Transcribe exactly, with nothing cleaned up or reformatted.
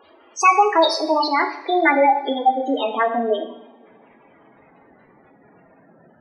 Sharpen College International, Queen Margaret University and Carleton Way.